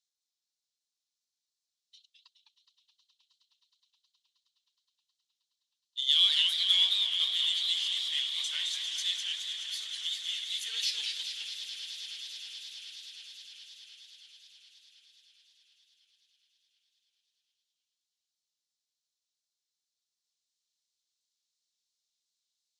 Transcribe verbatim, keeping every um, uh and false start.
Ja, insgesamt natürlich nicht im Bild. Was heißt das jetzt? Wie, wie, wie viele Stunden?